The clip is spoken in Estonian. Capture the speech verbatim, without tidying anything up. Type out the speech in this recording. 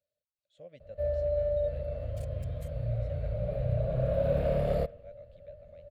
soovitatakse ka